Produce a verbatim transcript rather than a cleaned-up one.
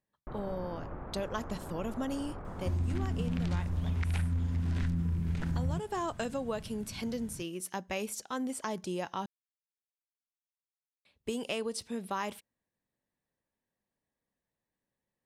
or don't like the thought of money, then you are in the right place. A lot of our overworking tendencies are based on this idea of being able to provide